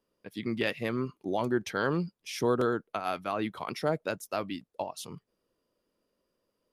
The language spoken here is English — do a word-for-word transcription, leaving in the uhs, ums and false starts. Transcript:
If you can get him longer term, shorter uh, value contract, that's that would be awesome.